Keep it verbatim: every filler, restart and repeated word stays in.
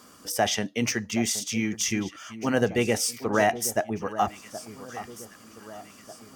session introduced you to one of the biggest threats that we were up